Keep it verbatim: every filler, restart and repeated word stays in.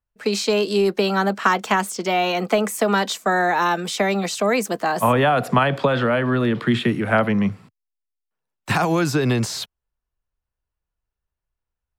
Appreciate you being on the podcast today. And thanks so much for um, sharing your stories with us. Oh, yeah, it's my pleasure. I really appreciate you having me. That was an inspiring